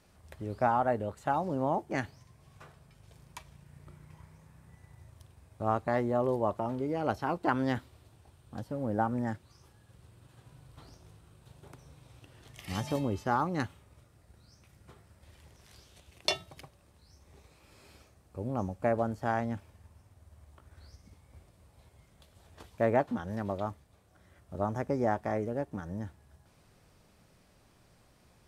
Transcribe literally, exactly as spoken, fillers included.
Chiều cao ở đây được sáu mươi mốt nha. Rồi cây giao lưu bà con với giá là sáu trăm nha. Mã số mười lăm nha. Mã số mười sáu nha. Cũng là một cây bonsai nha. Cây rất mạnh nha bà con. Bà con thấy cái da cây nó rất mạnh nha.